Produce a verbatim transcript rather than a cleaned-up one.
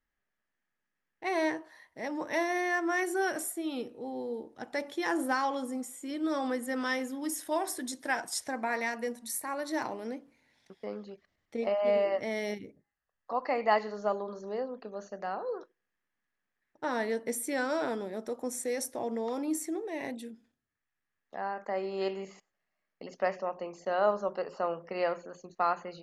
É, é, mo- é mais assim, o, até que as aulas em si, não, mas é mais o esforço de, tra- de trabalhar dentro de sala de aula, né? Entendi. Tem que, É, é, qual que é a idade dos alunos mesmo que você dá aula? ah, eu- esse ano eu tô com sexto ao nono e ensino médio. Ah, tá aí. Eles, eles prestam atenção, são, pe- são crianças assim fáceis